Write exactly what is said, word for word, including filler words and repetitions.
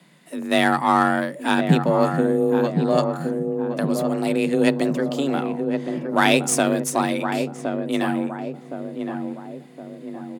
There are uh, people who look, there was one lady who had been through chemo, right? So it's like, you know,